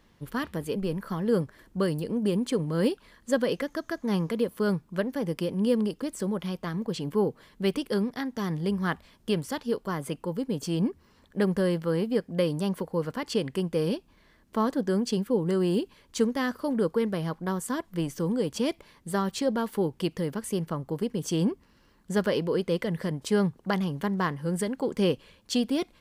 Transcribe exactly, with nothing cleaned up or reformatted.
phát và diễn biến khó lường bởi những biến chủng mới. Do vậy, các cấp các ngành, các địa phương vẫn phải thực hiện nghiêm nghị quyết số một trăm hai mươi tám của Chính phủ về thích ứng an toàn, linh hoạt, kiểm soát hiệu quả dịch cô vít mười chín, đồng thời với việc đẩy nhanh phục hồi và phát triển kinh tế. Phó Thủ tướng Chính phủ lưu ý, chúng ta không được quên bài học đau xót vì số người chết do chưa bao phủ kịp thời vaccine phòng cô vít mười chín. Do vậy, Bộ Y tế cần khẩn trương ban hành văn bản hướng dẫn cụ thể, chi tiết